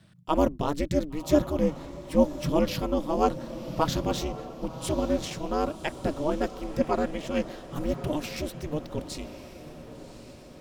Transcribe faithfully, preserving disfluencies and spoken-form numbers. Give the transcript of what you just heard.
আমার বাজেটের বিচার করে চোখ ঝলসানো হওয়ার পাশাপাশি উচ্চমানের সোনার একটা গয়না কিনতে পারার বিষয়ে আমি একটু অস্বস্তি বোধ করছি।